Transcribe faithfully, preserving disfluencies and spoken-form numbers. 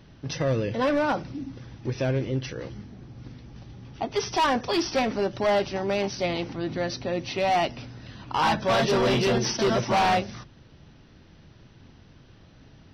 I'm Charlie. And I'm Rob. Without an intro. At this time, please stand for the pledge and remain standing for the dress code check. I pledge allegiance to the flag